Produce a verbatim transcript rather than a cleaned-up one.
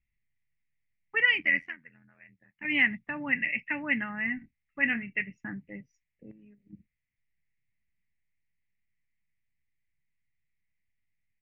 Bueno, interesante los noventa. Está bien, está bueno, está bueno, ¿eh? Fueron interesantes, te digo.